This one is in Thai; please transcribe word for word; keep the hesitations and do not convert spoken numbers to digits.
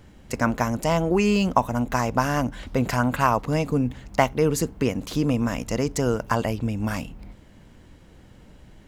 กิจกรรมกลางแจ้งวิ่งออกกำลังกายบ้างเป็นครั้งคราวเพื่อให้คุณแตกได้รู้สึกเปลี่ยนที่ใหม่ๆจะได้เจออะไรใหม่ๆ